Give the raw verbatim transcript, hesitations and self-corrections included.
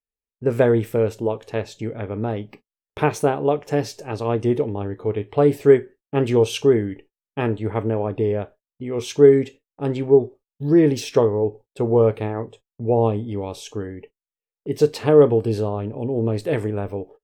the very first luck test you ever make. Pass that luck test, as I did on my recorded playthrough, and you're screwed, and you have no idea you're screwed, and you will really struggle to work out why you are screwed. It's a terrible design on almost every level,